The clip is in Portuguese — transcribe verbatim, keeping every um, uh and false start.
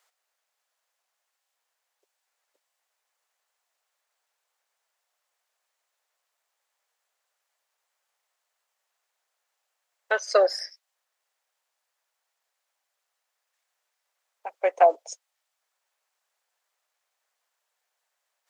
Passou-se. Ah, coitado.